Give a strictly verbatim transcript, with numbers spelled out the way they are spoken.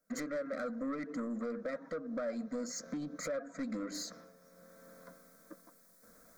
Engine and Alboreto were backed up by the Speed Trap figures.